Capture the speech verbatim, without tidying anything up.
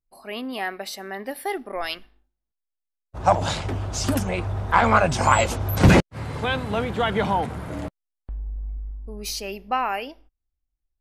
بخۆڕین یان بە شەمەندەفەر بڕۆین. Oh, excuse me, I want to drive. Clem, let me drive you home. وشەی بای